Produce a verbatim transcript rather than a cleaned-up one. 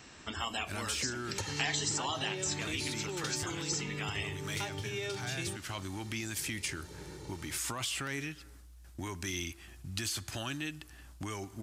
on how that and works. I'm sure I actually saw that Scout Egan for the first time I've seen a guy. We may have been in the past, we probably will be in the future. We'll be frustrated, we'll be disappointed, we'll